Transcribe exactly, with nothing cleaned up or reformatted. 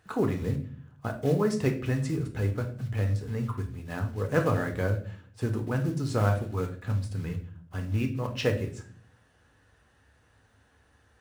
Accordingly, I always take plenty of paper and pens and ink with me now, wherever I go, so that when the desire for work comes to me, I need not check it.